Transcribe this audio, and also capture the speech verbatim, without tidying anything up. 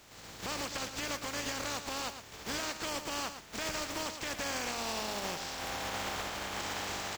Vamos al cielo con ella, Rafa, la Copa de los Mosqueteros.